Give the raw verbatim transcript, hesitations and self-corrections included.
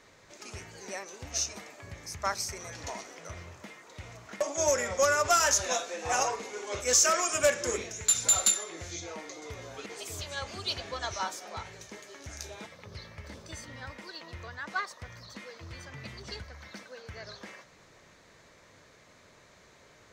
Gli amici sparsi nel mondo. Auguri, buona Pasqua e saluto per tutti. Tantissimi auguri di buona Pasqua. Tantissimi auguri di buona Pasqua a tutti quelli di San Feliceto e a tutti quelli da Roma.